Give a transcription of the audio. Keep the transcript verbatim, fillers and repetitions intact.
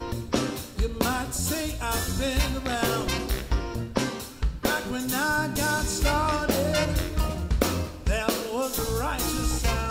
You might say I've been around back when I got started. There was a righteous sound.